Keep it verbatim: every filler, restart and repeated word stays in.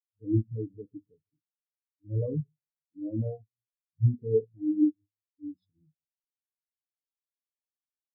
don't take difficulty. Mellow, normal, simple, and insane.